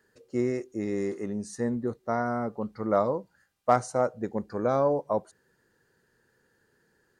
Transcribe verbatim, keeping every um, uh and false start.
que eh, el incendio está controlado, pasa de controlado a observado.